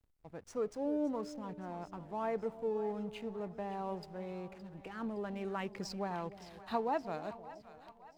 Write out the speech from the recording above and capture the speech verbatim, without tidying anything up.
of it. So it's almost like a, a vibraphone, tubular bells, very kind of gamelan-y like as well. However,